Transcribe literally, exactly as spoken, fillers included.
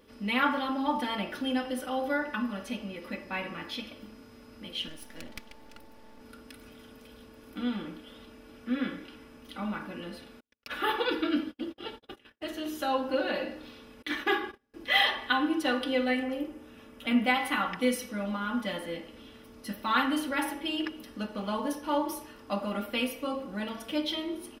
Now that I'm all done and cleanup is over, I'm going to take me a quick bite of my chicken. Make sure it's good. Mmm. Mmm. Oh my goodness. This is so good. I'm Utopia Lately, and that's how this real mom does it. To find this recipe, look below this post or go to Facebook, Reynolds Kitchens,